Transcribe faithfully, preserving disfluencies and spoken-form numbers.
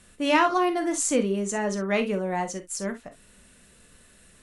The outline of the city is as irregular as its surface.